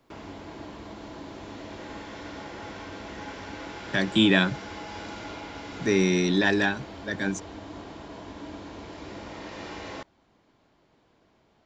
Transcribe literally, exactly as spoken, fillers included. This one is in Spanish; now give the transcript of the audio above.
Shakira, de Lala, la canción.